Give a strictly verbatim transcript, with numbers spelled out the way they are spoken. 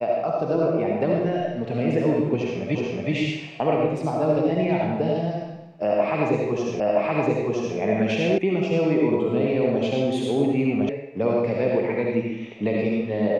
اكتر دوله، يعني دوله متميزه قوي بالكشري، مفيش مفيش عمرك ما تسمع دوله ثانيه عندها آه، حاجه زي الكشري، آه، حاجه زي الكشري. يعني المشاوي، في مشاوي اردنيه ومشاوي سعودي ومشاوي اللي هو الكباب والحاجات دي، لكن آه،